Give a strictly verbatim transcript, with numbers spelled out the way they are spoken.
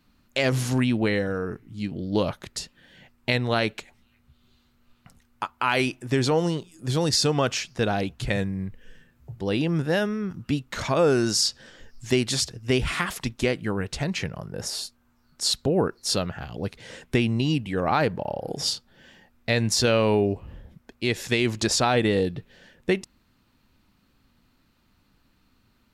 everywhere you looked. And like I there's only there's only so much that I can blame them, because they just they have to get your attention on this sport somehow. Like they need your eyeballs. And so if they've decided they